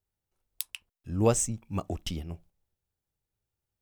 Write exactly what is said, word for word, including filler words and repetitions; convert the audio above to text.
Lwasi ma otieno